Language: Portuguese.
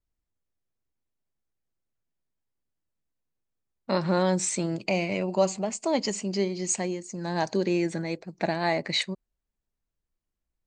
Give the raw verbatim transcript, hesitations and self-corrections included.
Aham, sim. É, eu gosto bastante, assim, de, de sair, assim, na natureza, né? Ir pra praia, cachoeira.